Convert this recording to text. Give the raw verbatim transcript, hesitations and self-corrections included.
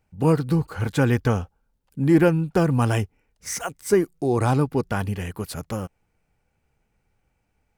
बढ्दो खर्चले त निरन्तर मलाई साँच्चै ओह्रालो पो तानिरहेको छ त।